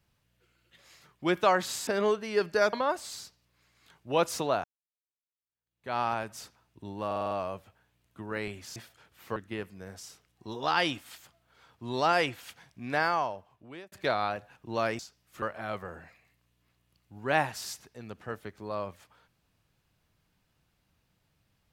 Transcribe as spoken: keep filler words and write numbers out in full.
With our senility of death from us, what's left? God's love, grace, forgiveness, life. Life now with God, life forever. Rest in the perfect love